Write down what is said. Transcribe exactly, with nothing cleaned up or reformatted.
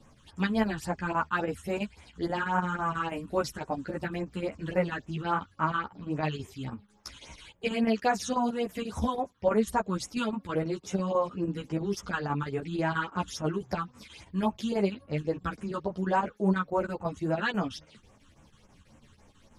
Mañana saca A B C la encuesta concretamente relativa a Galicia. En el caso de Feijóo, por esta cuestión, por el hecho de que busca la mayoría absoluta, no quiere, el del Partido Popular, un acuerdo con Ciudadanos.